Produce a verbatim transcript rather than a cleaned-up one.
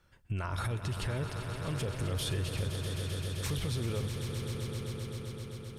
Nachhaltigkeit und Wettbewerbsfähigkeit. Fußball soll wieder